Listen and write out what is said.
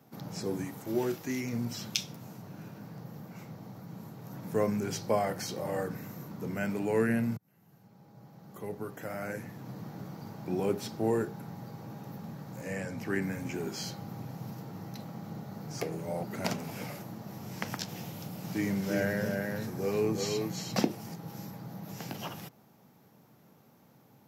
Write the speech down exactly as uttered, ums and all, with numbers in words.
So the four themes from this box are The Mandalorian, Cobra Kai, Bloodsport, and Three Ninjas. So all kind of theme there. So those. those.